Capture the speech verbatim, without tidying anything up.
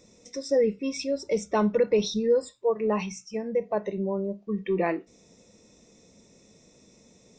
Estos edificios están protegidos por la Gestión de Patrimonio Cultural.